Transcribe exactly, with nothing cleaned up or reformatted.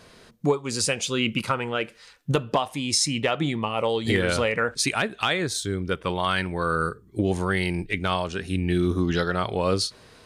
what was essentially becoming like the Buffy C W model years yeah. later. See, I, I assumed that the line where Wolverine acknowledged that he knew who Juggernaut was